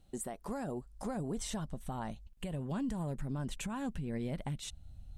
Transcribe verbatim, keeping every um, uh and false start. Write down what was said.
that grow, grow with Shopify. Get a one dollar per month trial period at